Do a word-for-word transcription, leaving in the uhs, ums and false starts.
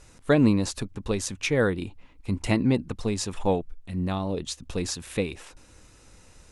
Friendliness took the place of charity, contentment the place of hope, and knowledge the place of faith.